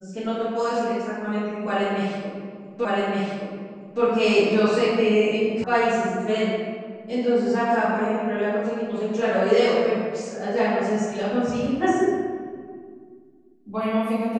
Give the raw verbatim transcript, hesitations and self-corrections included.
Es que no te puedo decir exactamente en cuál en México, cuál en México, porque yo sé que en cada país es diferente. Entonces acá, por ejemplo, la conseguimos en Claro Video, pero pues allá no sé si la consigas. Bueno, fíjate